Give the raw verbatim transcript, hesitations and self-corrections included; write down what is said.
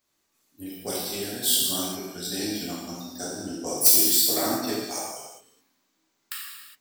Nel quartiere sono anche presenti una quantità di negozi, ristoranti e pub.